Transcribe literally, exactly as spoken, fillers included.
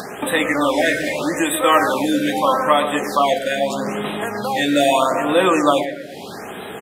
taking our life. We just started a movement called Project five thousand, and uh, and literally like